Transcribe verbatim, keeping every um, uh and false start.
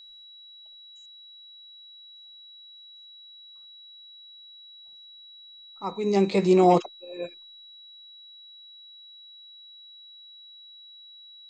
Ah, quindi anche di notte.